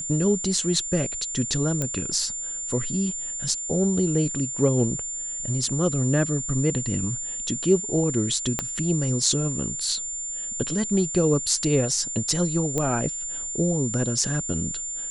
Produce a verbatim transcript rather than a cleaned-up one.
No disrespect to Telemachus, for he has only lately grown, and his mother never permitted him to give orders to the female servants. But let me go upstairs and tell your wife all that has happened,